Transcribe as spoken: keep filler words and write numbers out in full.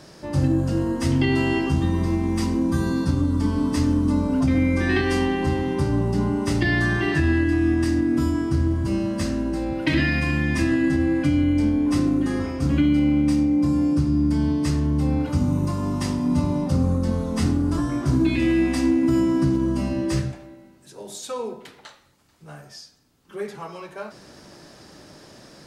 It's all so nice. Great harmonica.